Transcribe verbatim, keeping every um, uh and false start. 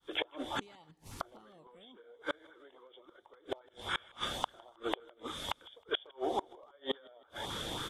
the jam. Yeah. And oh, it, was, uh, it really was a great night. Um, so I, uh,